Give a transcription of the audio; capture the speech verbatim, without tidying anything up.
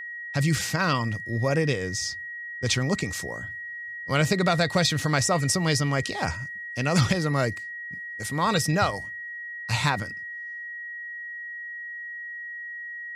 Have you found what it is that you're looking for? When I think about that question for myself, in some ways I'm like, yeah. In other ways I'm like, if I'm honest, no, I haven't.